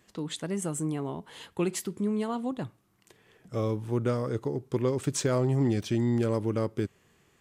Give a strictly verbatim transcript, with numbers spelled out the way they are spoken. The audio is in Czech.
to už tady zaznělo. Kolik stupňů měla voda? Voda, jako podle oficiálního měření měla voda pět.